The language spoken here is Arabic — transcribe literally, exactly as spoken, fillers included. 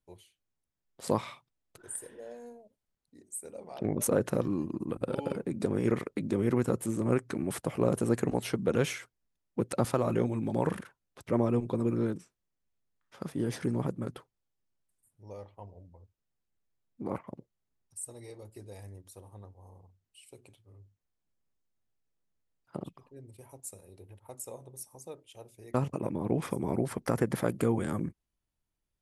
خش. صح. يا سلام، يا سلام على المعلومة. وساعتها ال- قول. الجماهير الجماهير بتاعت الزمالك كان مفتوح لها تذاكر ماتش ببلاش، واتقفل عليهم الممر، واترمى عليهم قنابل غاز، ففي عشرين واحد ماتوا. الله يرحمهم برضه. الله يرحمه. بس انا جايبها كده يعني بصراحة، انا ما مش فاكر. مش فاكر ان في حادثة غير حادثة واحدة بس حصلت، مش عارف هي لا كانت لا لا، ايه. معروفة معروفة بتاعت الدفاع الجوي يا عم.